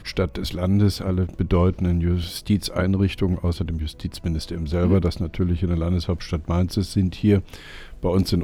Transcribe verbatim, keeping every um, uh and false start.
Stadt des Landes, alle bedeutenden Justizeinrichtungen, außer dem Justizministerium selber, mhm. das natürlich in der Landeshauptstadt Mainz ist, sind hier. Bei uns in